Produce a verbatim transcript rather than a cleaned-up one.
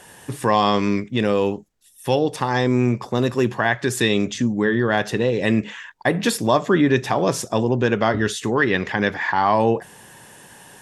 from, you know, full-time clinically practicing to where you're at today. And I'd just love for you to tell us a little bit about your story and kind of how